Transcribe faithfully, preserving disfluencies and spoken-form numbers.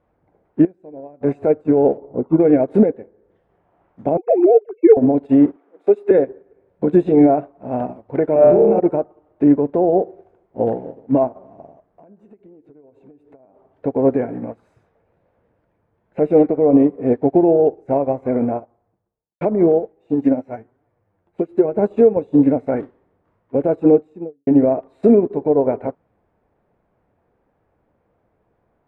イエス様は弟子たちを一度に集めて、万全の時を持ち、そしてご自身がこれからどうなるかということを、まあ、暗示的にそれを示したところであります。最初のところに、えー、心を騒がせるな、神を信じなさい、そして私をも信じなさい、私の父の家には住むところがたく